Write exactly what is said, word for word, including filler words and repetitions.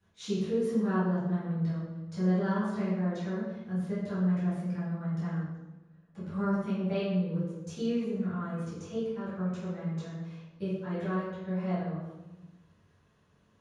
She threw some gravel at my window, till at last I heard her, and slipped on my dressing gown and went down. The poor thing begged me, with tears in her eyes, to take out her tormentor if I dragged her head off.